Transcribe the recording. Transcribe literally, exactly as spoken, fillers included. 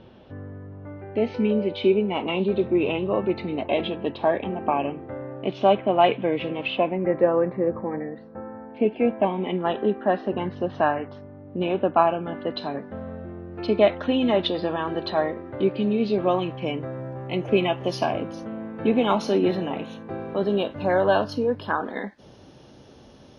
This means achieving that ninety degree angle between the edge of the tart and the bottom. It's like the light version of shoving the dough into the corners. Take your thumb and lightly press against the sides, near the bottom of the tart. To get clean edges around the tart, you can use your rolling pin and clean up the sides. You can also use a knife, holding it parallel to your counter.